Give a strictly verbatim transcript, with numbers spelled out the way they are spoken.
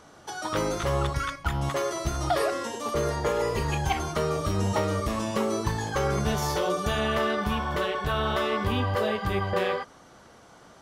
This old man, he played nine, he played knick-knack.